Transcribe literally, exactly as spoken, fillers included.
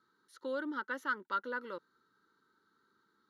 score म्हाका सांगपाक लागलो